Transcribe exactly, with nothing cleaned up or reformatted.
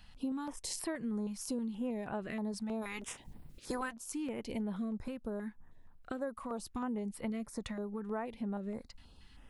He must certainly soon hear of Anna's marriage. He would see it in the home paper. Other correspondents in Exeter would write him of it.